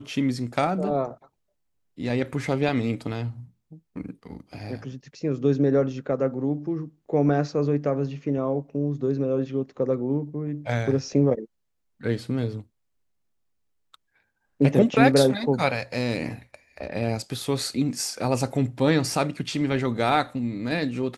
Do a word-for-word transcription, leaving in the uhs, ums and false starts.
times em cada, Ah, e aí é por chaveamento, né? eu É, acredito que sim, os dois melhores de cada grupo começam as oitavas de final com os dois melhores de outro cada grupo e por é, assim vai. é isso mesmo. É Então, time complexo, né, brasileiro. cara? É, é- as pessoas, in- elas acompanham, sabem que o time vai jogar com, né, de outro